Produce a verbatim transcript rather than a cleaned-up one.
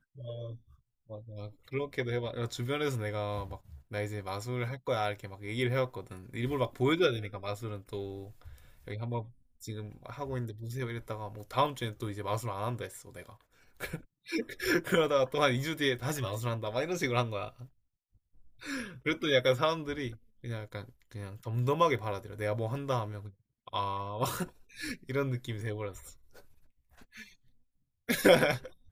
어, 맞아. 그렇게도 해봐. 야, 주변에서 내가 막, 나 이제 마술 할 거야. 이렇게 막 얘기를 해왔거든. 일부러 막 보여줘야 되니까, 마술은 또, 여기 한번 지금 하고 있는데 보세요. 이랬다가, 뭐, 다음 주엔 또 이제 마술 안 한다 했어, 내가. 그러다가 또 한 이 주 뒤에 다시 마술 한다. 막 이런 식으로 한 거야. 그랬더니 약간 사람들이 그냥 약간, 그냥 덤덤하게 받아들여. 내가 뭐 한다 하면, 그냥, 아, 막 이런 느낌이 돼버렸어.